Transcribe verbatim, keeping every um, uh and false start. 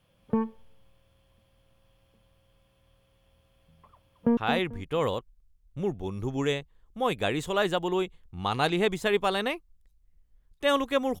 ঠাইৰ ভিতৰত মোৰ বন্ধুবোৰে মই গাড়ী চলাই যাবলৈ মানালীহে বিচাৰি পালেনে? তেওঁলোকে মোৰ